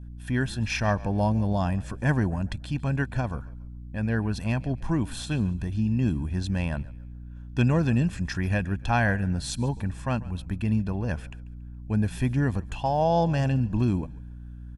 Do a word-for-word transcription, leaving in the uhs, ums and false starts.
fierce and sharp along the line for everyone to keep under cover, and there was ample proof soon that he knew his man. The Northern infantry had retired, and the smoke in front was beginning to lift, when the figure of a tall man in blue